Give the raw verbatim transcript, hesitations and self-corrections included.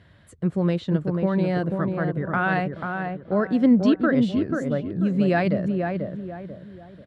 inflammation of the cornea, the front part of your eye, or even deeper issues like uveitis.